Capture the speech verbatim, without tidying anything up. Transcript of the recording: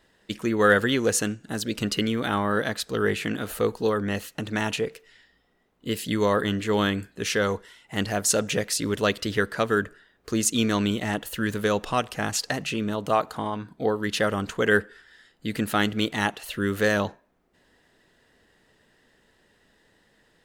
weekly wherever you listen as we continue our exploration of folklore, myth, and magic. If you are enjoying the show and have subjects you would like to hear covered, please email me at throughtheveilpodcast at gmail dot com or reach out on Twitter. You can find me at throughveil.